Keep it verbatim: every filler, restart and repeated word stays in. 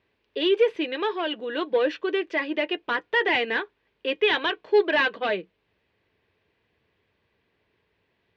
এই যে সিনেমা হলগুলো বয়স্কদের চাহিদাকে পাত্তা দেয় না, এতে আমার খুব রাগ হয়।